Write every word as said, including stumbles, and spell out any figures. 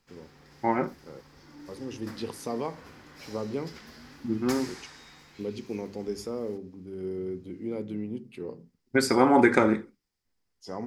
Tu vois. Ouais. Euh, par exemple, je vais te dire ça va, tu vas bien. Mhm. Et tu, tu m'as dit qu'on entendait ça au bout de, de une à deux minutes, tu vois. Mais c'est vraiment décalé. C'est vraiment